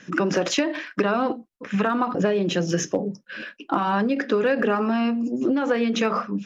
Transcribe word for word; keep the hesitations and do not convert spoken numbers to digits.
koncercie grają w ramach zajęcia z zespołu, a niektóre gramy na zajęciach